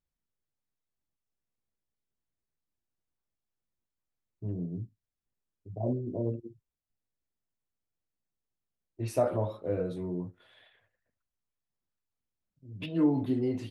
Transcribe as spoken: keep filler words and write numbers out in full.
Mhm. Dann, ähm, ich sag noch äh, so Biogenetik.